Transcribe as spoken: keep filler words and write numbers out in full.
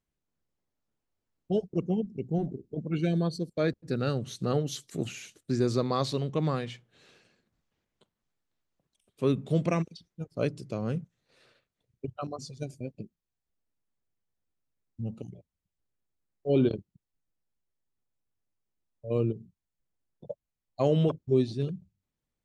Compra, compra, compra. Compra já a massa feita, não. Senão, se for- se fizeres a massa, nunca mais. Foi comprar a massa já feita, está bem? Comprar a massa já feita. Ok. Olha, olha, há uma coisa.